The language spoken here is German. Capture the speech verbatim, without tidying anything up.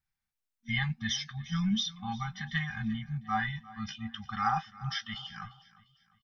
Während des Studiums arbeitete er nebenbei als Lithograph und Stecher.